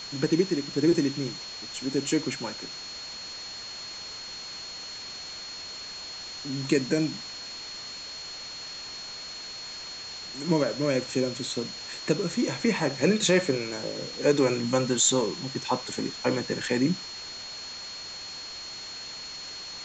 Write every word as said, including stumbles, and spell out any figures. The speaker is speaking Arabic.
الكومباتيبيلتي الكومباتيبيلتي الاثنين بيتا تشيك وشمايكل جدا مرعب مرعب فعلا في الصد. طب في في حاجه، هل انت شايف ان ادوان فاندر سار ممكن يتحط في القائمه التاريخيه دي؟